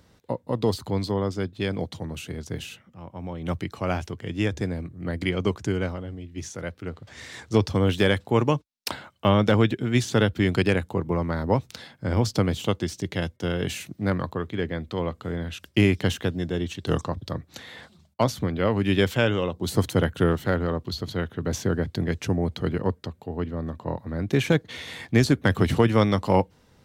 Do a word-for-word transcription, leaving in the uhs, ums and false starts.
A, a dé o es konzol az egy ilyen otthonos érzés. A, a mai napig, ha látok egy ilyet, én nem megriadok tőle, hanem így visszarepülök az otthonos gyerekkorba. De hogy visszarepüljünk a gyerekkorból a mába, hoztam egy statisztikát, és nem akarok idegen tollakkal ékeskedni, de Ricsitől kaptam. Azt mondja, hogy ugye felhő alapú szoftverekről, felhő alapú szoftverekről beszélgettünk egy csomót, hogy ott akkor hogy vannak a, a mentések. Nézzük meg, hogy hogy vannak a